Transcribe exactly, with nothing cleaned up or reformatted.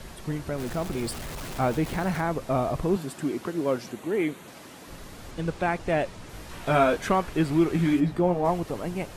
green-friendly companies, uh, they kind of have uh, opposed this to a pretty large degree. And the fact that uh, Trump is he's going along with them, and yet